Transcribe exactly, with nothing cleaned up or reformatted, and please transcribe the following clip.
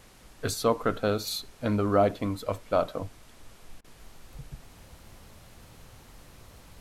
Is Socrates in the writings of Plato?